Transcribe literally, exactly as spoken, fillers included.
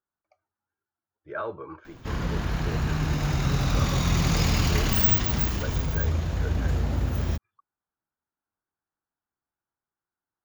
The album features